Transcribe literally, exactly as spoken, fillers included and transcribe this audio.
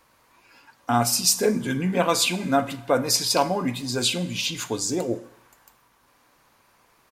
Un système de numération n'implique pas nécessairement l'utilisation du chiffre zéro.